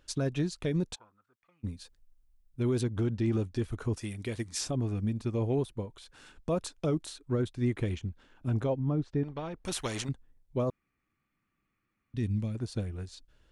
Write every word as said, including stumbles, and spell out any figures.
sledges came the turn of the ponies. There was a good deal of difficulty in getting some of them into the horse box, but Oates rose to the occasion and got most in by persuasion, while in by the sailors.